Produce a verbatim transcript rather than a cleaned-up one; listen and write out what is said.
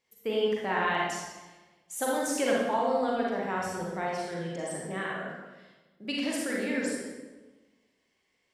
think that someone's going to fall in love with their house and the price really doesn't matter. Because for years,